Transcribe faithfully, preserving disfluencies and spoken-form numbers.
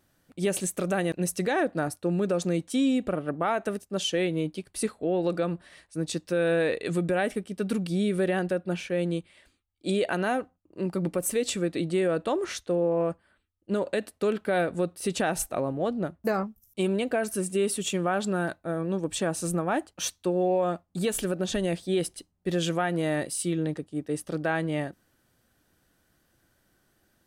Если страдания настигают нас, то мы должны идти, прорабатывать отношения, идти к психологам, значит, выбирать какие-то другие варианты отношений. И она как бы подсвечивает идею о том, что, ну, это только вот сейчас стало модно. Да. И мне кажется, здесь очень важно, ну, вообще осознавать, что если в отношениях есть переживания сильные какие-то и страдания,